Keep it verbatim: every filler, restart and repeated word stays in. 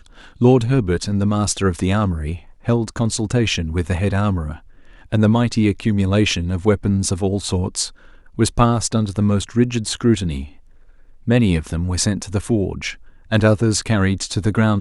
Lord Herbert and the Master of the Armoury held consultation with the head armourer, and the mighty accumulation of weapons of all sorts was passed under the most rigid scrutiny. Many of them were sent to the forge, and others carried to the ground